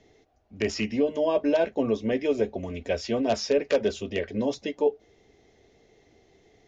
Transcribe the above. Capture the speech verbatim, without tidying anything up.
Decidió no hablar con los medios de comunicación acerca de su diagnóstico